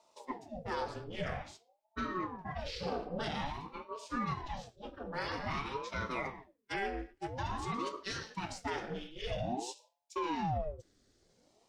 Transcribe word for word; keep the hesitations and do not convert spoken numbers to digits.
thousand years. Well, scientists look around at each other, and the those are the inputs that we use to